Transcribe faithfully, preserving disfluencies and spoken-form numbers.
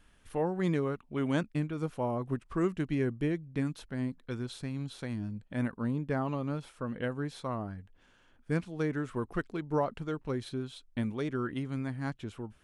Before we knew it, we went into the fog, which proved to be a big, dense bank of the same sand, and it rained down on us from every side. Ventilators were quickly brought to their places, and later even the hatches were